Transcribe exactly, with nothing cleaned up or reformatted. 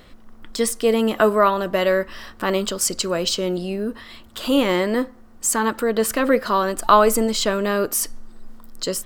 just getting overall in a better financial situation, you can sign up for a discovery call, and it's always in the show notes. Just